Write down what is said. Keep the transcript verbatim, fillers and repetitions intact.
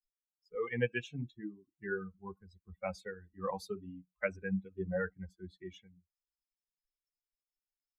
So in addition to your work as a professor, you're also the president of the American Association